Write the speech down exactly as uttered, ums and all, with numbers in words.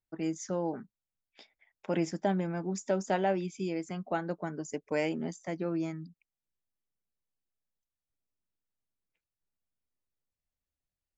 Por eso, por eso también me gusta usar la bici de vez en cuando cuando se puede y no está lloviendo.